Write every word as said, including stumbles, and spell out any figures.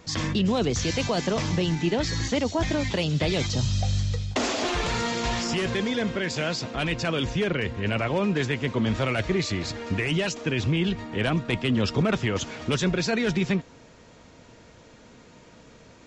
y nueve siete cuatro, veintidós cero cuatro treinta y ocho. siete mil empresas han echado el cierre en Aragón desde que comenzara la crisis. De ellas, tres mil eran pequeños comercios. Los empresarios dicen